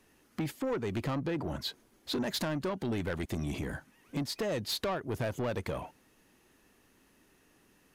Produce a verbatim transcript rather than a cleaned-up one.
before they become big ones. So next time, don't believe everything you hear. Instead, start with Athletico.